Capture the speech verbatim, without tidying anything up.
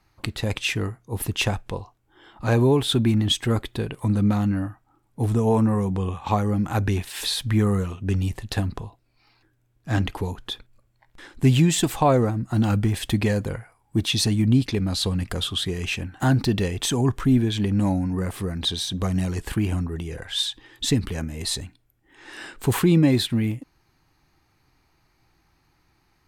architecture of the chapel. I have also been instructed on the manner of the Honorable Hiram Abiff's burial beneath the temple." End quote. The use of Hiram and Abiff together, which is a uniquely Masonic association, antedates all previously known references by nearly three hundred years. Simply amazing. For Freemasonry,